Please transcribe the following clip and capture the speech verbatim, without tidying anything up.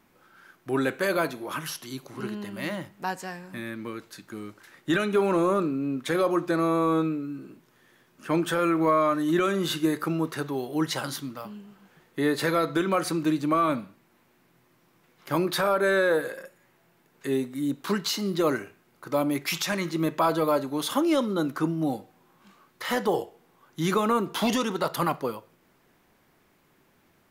몰래 빼가지고 할 수도 있고 그렇기 음, 때문에 맞아요. 예, 뭐 그 이런 경우는 제가 볼 때는 경찰관 이런 식의 근무 태도 옳지 않습니다. 음. 예, 제가 늘 말씀드리지만 경찰의 이 불친절, 그 다음에 귀차니즘에 빠져가지고 성의 없는 근무 태도, 이거는 부조리보다 더 나빠요.